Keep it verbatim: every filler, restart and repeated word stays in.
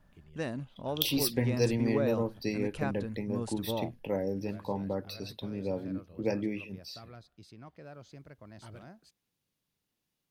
Then, all the She court spent began the to remainder bewail, of the and the year captain conducting most of acoustic all. trials and combat system evalu- evaluations.